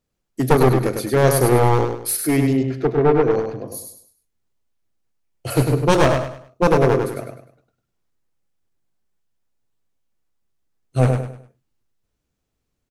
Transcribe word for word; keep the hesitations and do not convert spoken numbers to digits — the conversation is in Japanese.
糸取りたちがそれを救いに行くところで終わってます。まだ、まだまだですか？はい。